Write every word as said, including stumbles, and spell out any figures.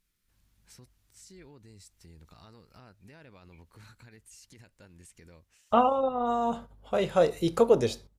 そっちを電子っていうのか。あの、あ、であれば、あの、僕はカレー知識だったんですけど、ああ、はいはい。いかがでした